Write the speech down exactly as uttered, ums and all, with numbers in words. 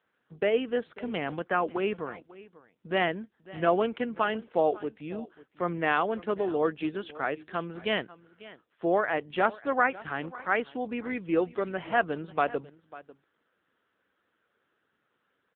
Obey this command without wavering. Then no one can find fault with you from now until the Lord Jesus Christ comes again. For at just the right time, Christ will be revealed from the heavens by the